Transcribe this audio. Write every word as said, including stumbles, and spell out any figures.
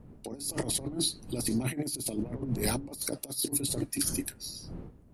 Por estas razones, las imágenes se salvaron de ambas catástrofes artísticas.